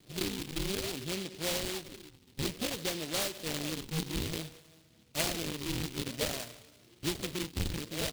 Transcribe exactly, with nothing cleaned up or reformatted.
we want him to praise. We could have done the right thing, but we didn't honor and be to God. We could be